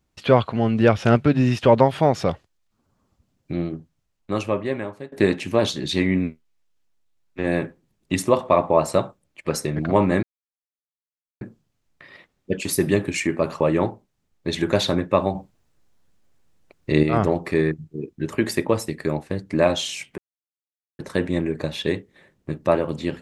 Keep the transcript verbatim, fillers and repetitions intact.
Histoire, comment te dire, c'est un peu des histoires d'enfants, ça. Hmm. Non, je vois bien, mais en fait, euh, tu vois, j'ai j'ai une euh, histoire par rapport à ça. Tu vois, c'est D'accord. moi-même. Là, tu sais bien que je suis pas croyant, mais je le cache à mes parents. Et Ah, donc, euh, le truc, c'est quoi? C'est qu'en fait, là, je peux très bien le cacher, mais pas leur dire